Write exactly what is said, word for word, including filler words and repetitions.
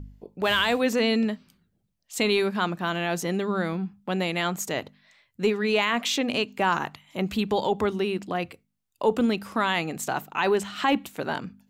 when I was in San Diego Comic-Con and I was in the room when they announced it, the reaction it got and people openly like openly crying and stuff, I was hyped for them.